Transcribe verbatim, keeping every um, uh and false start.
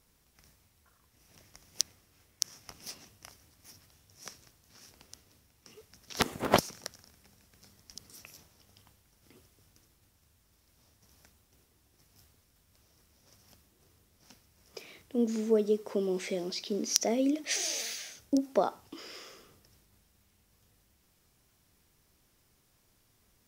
Donc vous voyez comment faire un skin style ou pas.